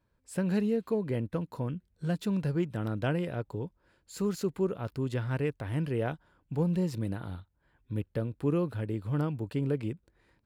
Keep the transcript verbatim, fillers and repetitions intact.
ᱥᱟᱸᱜᱷᱟᱨᱤᱭᱟᱹ ᱠᱚ ᱜᱮᱝᱴᱚᱠ ᱠᱷᱚᱱ ᱞᱟᱪᱩᱝ ᱫᱷᱟᱹᱵᱤᱡ ᱫᱟᱬᱟ ᱫᱟᱲᱮᱭᱟᱜᱼᱟ ᱠᱚ ᱥᱩᱨᱼᱥᱩᱯᱩᱨ ᱟᱹᱛᱩ ᱡᱟᱦᱟᱸᱨᱮ ᱛᱟᱦᱮᱱ ᱨᱮᱭᱟᱜ ᱵᱚᱱᱫᱮᱡ ᱢᱮᱱᱟᱜᱼᱟ, ᱢᱤᱫᱴᱟᱝ ᱯᱩᱨᱟᱹᱣ ᱜᱟᱹᱰᱤ ᱜᱷᱚᱲᱟ ᱵᱩᱠᱤᱝ ᱞᱟᱹᱜᱤᱫ ᱾